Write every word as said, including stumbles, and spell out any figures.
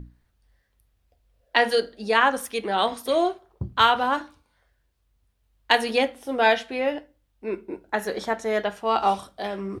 Also ja, das geht mir auch so, aber also jetzt zum Beispiel, m- also ich hatte ja davor auch ähm,